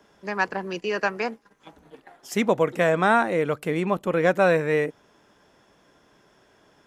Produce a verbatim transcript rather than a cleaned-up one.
me ha transmitido también. Sí, pues porque además eh, los que vimos tu regata desde